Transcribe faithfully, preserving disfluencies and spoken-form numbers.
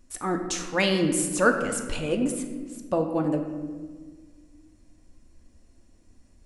These aren't trained circus pigs, spoke one of the